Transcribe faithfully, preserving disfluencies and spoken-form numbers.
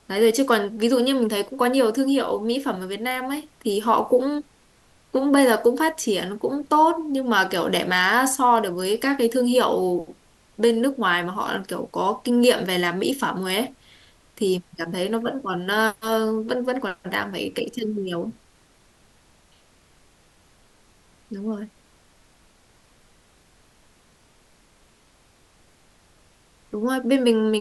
Đấy rồi chứ còn ví dụ như mình thấy cũng có nhiều thương hiệu mỹ phẩm ở Việt Nam ấy thì họ cũng cũng bây giờ cũng phát triển cũng tốt, nhưng mà kiểu để mà so được với các cái thương hiệu bên nước ngoài mà họ kiểu có kinh nghiệm về làm mỹ phẩm rồi ấy thì cảm thấy nó vẫn còn ờ, vẫn vẫn còn đang phải cạnh tranh nhiều. Đúng rồi. Đúng rồi, bên mình